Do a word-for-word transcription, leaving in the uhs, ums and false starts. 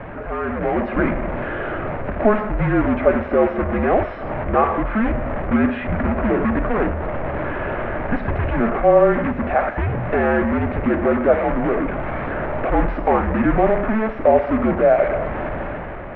Well, it's free. Of course, the leader will try to sell something else, not for free, which you can clearly decline. This particular car is a taxi, and we need to get right back on the road. Pumps on later model Prius also go bad.